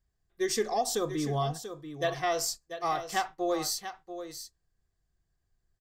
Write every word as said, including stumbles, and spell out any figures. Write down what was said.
There should also there be should one also be that one has, that uh, has Catboy's uh, Catboy's